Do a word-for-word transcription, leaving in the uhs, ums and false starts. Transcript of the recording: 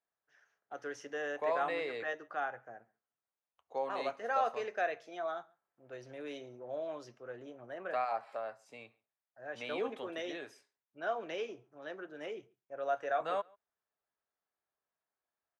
A torcida Qual pegava Ney? muito o pé do cara, cara. Qual ah, Ney o lateral, tá aquele carequinha lá, em dois mil e onze, por ali, não lembra? Tá, tá, sim. É, acho Neilton, que é o único Ney. Diz? Não, o Ney, não lembra do Ney? Era o lateral. Não. Que...